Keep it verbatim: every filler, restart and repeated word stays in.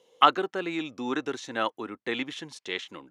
അഗർത്തലയിൽ ദൂരദർശന് ഒരു ടെലിവിഷൻ സ്റ്റേഷനുണ്ട്.